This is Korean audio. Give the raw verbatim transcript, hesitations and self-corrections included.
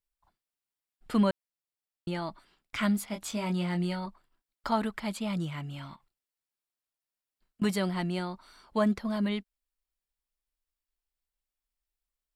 부모여 감사치 아니하며 거룩하지 아니하며 무정하며 원통함을